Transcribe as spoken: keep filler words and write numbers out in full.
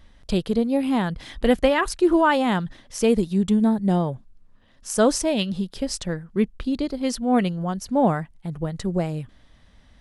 Take it in your hand, but if they ask you who I am, say that you do not know." So saying, he kissed her, repeated his warning once more, and went away.